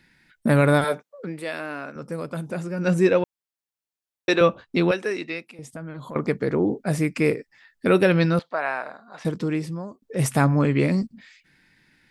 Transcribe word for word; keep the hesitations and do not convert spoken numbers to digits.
La verdad, ya no tengo tantas ganas de ir a Guatemala, pero igual te diré que está mejor que Perú, así que creo que al menos para hacer turismo está muy bien.